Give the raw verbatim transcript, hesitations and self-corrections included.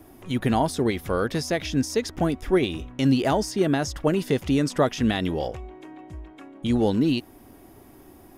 You can also refer to Section six point three in the L C M S twenty fifty Instruction Manual. You will need